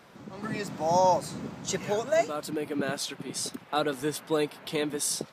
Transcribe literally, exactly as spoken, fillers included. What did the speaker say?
Hungry as balls. Chipotle? I'm about to make a masterpiece out of this blank canvas.